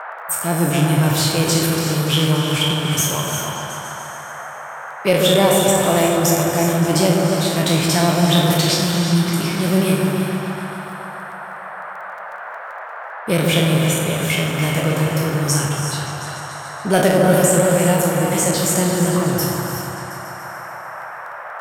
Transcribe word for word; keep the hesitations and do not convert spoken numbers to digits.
Łaska wybrzmiewa w świecie, w którym żyją kosztowne słowa. Pierwszy raz jest kolejnym spotkaniem wydzielnym, choć raczej chciałabym, żeby wcześniej nikt ich nie wymienił. Pierwsze nie jest pierwszym, dlatego tak trudno zacząć. Dlatego profesorowie radzą wypisać wstępy na końcu.